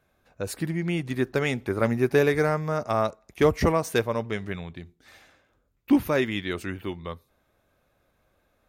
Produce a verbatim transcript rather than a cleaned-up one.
Eh, scrivimi direttamente tramite Telegram a chiocciola Stefano Benvenuti. Tu fai video su YouTube?